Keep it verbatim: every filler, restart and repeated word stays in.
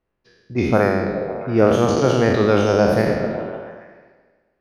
diferent i els nostres mètodes de defensa